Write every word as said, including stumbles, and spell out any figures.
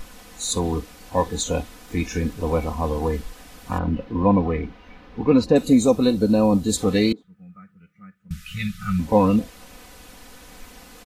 soul orchestra featuring The Wetter Hollow Way and Runaway. We're going to step things up a little bit now on Disco Days. We're going back with a track from Kim and Byrne.